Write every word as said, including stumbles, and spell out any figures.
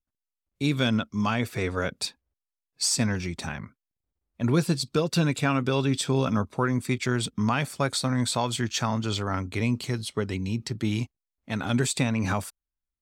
even my favorite, Synergy Time. And with its built-in accountability tool and reporting features, MyFlexLearning solves your challenges around getting kids where they need to be and understanding how